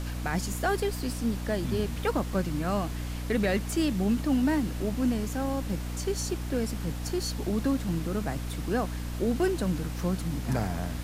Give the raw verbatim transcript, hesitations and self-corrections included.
맛이 써질 수 있으니까 이게 필요가 없거든요. 그리고 멸치 몸통만 오븐에서 백칠십 도에서 백칠십오 도 정도로 맞추고요. 오 분 정도로 구워줍니다. 네.